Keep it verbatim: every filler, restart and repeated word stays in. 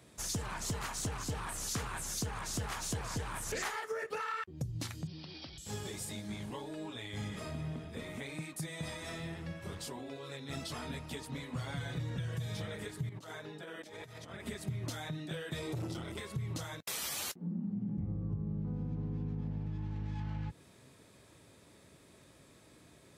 Everybody! They see me rolling, they hating, patrolling and trying to catch me riding dirty, trying to catch me riding dirty, trying to catch me riding dirty, trying to catch me riding.